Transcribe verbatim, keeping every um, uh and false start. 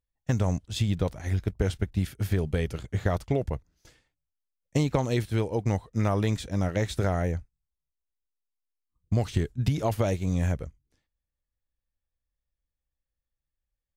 En dan zie je dat eigenlijk het perspectief veel beter gaat kloppen. En je kan eventueel ook nog naar links en naar rechts draaien. Mocht je die afwijkingen hebben.